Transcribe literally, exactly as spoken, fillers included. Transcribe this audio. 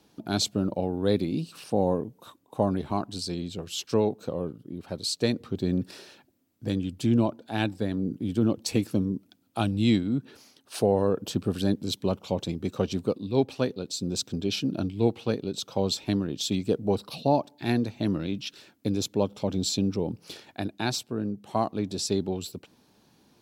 aspirin already for coronary heart disease or stroke, or you've had a stent put in, then you do not add them, you do not take them anew for to prevent this blood clotting, because you've got low platelets in this condition, and low platelets cause hemorrhage. So you get both clot and hemorrhage in this blood clotting syndrome. And aspirin partly disables the